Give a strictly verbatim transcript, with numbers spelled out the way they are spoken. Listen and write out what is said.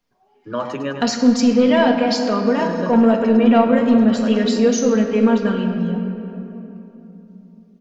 Es considera aquesta obra com la primera obra d'investigació sobre temes de l'Índia.